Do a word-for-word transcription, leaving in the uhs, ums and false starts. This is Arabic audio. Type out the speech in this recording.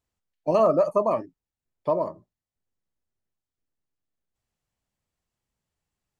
اه لا طبعا. طبعا.